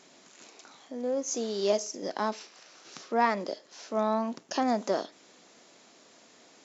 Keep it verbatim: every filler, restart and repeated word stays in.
Lucy is a friend from Canada.